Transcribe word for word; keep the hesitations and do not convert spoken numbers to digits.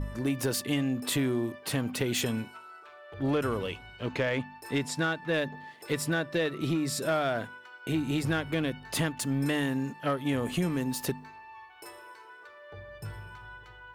leads us into temptation, literally. Okay, it's not that it's not that he's uh, he, he's not gonna tempt men or you know humans to